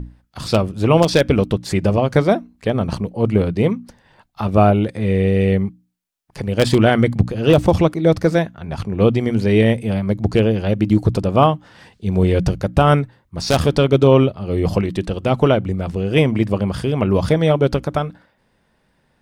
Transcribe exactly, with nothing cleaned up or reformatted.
עכשיו, זה לא אומר שאפל לא תוציא דבר כזה, כן, אנחנו עוד לא יודעים, אבל אה, כנראה שאולי המקבוק אייר יהפוך להיות כזה, אנחנו לא יודעים אם זה יהיה, המקבוק אייר יראה בדיוק אותו דבר, אם הוא יהיה יותר קטן, מסך יותר גדול, הרי הוא יכול להיות יותר דק אולי, בלי מאווררים, בלי דברים אחרים, הלוח הם יהיה הרבה יותר קטן,